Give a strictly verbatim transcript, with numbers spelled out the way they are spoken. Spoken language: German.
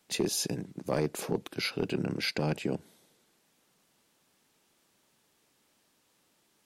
Tis in weit fortgeschrittenem Stadium.